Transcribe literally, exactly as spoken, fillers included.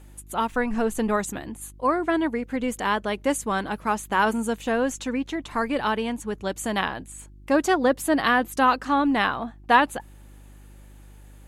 offering host endorsements, or run a reproduced ad like this one across thousands of shows to reach your target audience with Libsyn Ads. Go to libsyn ads dot com now. That's